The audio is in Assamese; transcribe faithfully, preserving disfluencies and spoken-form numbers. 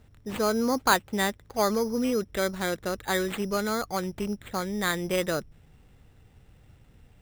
জন্ম পাটনাত, কৰ্মভূমি উত্তৰ ভাৰতত আৰু জীৱনৰ অন্তিম ক্ষণ নাণ্ডেডত।